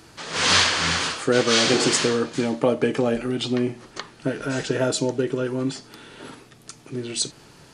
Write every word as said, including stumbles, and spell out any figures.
forever, I think, since they were, you know, probably Bakelite originally. I actually have some old Bakelite ones. And these are some